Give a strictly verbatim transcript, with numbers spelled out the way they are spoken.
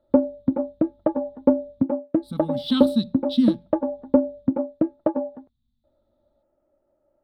سوم شخص چیه؟